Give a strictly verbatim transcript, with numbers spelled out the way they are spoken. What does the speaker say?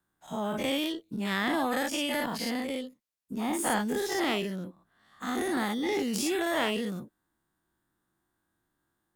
ഹോട്ടലിൽ ഞാൻ ഓർഡർ ചെയ്ത ഭക്ഷണത്തിൽ ഞാൻ സന്തുഷ്ടനായിരുന്നു. അത് നല്ല രുചിയുള്ളതായിരുന്നു.